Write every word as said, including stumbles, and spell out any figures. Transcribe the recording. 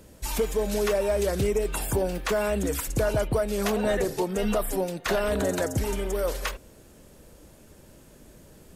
Pepo muyayaya nire kufonkane futala kwani huna rebo memba fonkane na pini well